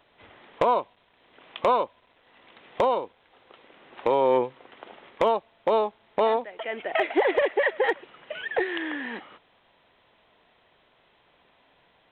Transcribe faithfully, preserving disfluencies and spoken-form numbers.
Oh! Oh! Oh! Oh! Oh! Oh! Oh!跟的，跟的。